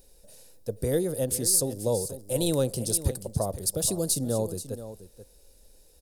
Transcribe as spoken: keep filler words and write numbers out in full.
the barrier of entry is so low that anyone can just pick up a property, especially once you know that the